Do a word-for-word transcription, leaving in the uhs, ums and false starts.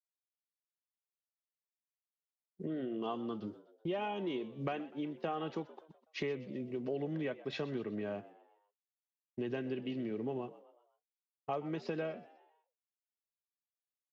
Hımm, anladım. Yani, ben imtihana çok şey, olumlu yaklaşamıyorum ya. Nedendir bilmiyorum ama. Abi mesela